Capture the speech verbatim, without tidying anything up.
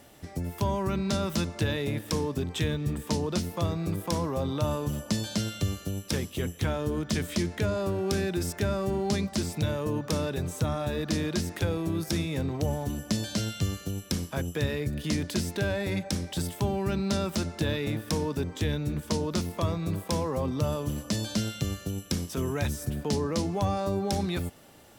For another day, for the gin, for the fun, for our love. Take your coat if you go, it is going to snow, but inside it is cozy and warm. I beg you to stay, just for another day, for the gin, for the fun, for our love. To rest for a while, warm your